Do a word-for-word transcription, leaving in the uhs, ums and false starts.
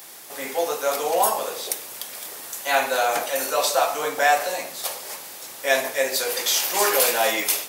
people that they'll go along with us, and uh, and they'll stop doing bad things, and and it's extraordinarily naive.